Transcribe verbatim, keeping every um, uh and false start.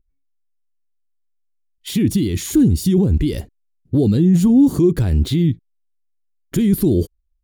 世界瞬息万变，我们如何感知？追溯